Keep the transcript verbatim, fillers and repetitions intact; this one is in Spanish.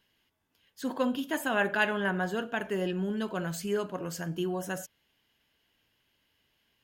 Sus conquistas abarcaron la mayor parte del mundo conocido por los antiguos asirios.